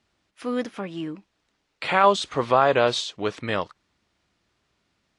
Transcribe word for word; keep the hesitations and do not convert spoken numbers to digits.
Food for you. Cows provide us with milk.